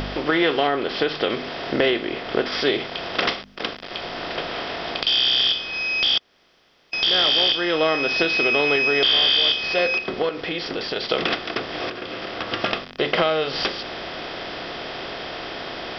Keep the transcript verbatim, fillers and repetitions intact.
re-alarm the system. Maybe. Let's see. No, it won't re-alarm the system. It only re-alarm one set, one piece of the system. Because